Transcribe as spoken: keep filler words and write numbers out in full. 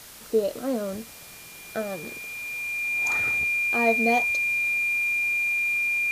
create my own. Um, I've met